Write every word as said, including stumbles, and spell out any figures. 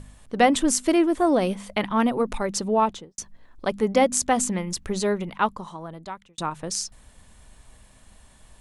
The bench was fitted with a lathe, and on it were parts of watches, like the dead specimens preserved in alcohol in a doctor's office.